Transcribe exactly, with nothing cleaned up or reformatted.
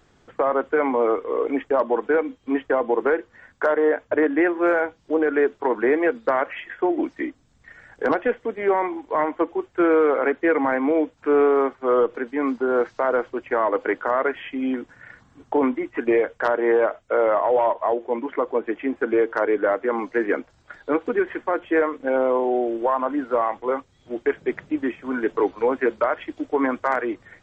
să arătăm uh, niște abordări, niște abordări care relevă unele probleme, dar și soluții. În acest studiu am, am făcut uh, reper mai mult uh, privind starea socială precară și condițiile care uh, au, au condus la consecințele care le avem în prezent. În studiu se face uh, o analiză amplă, cu perspective și unele prognoze, dar și cu comentarii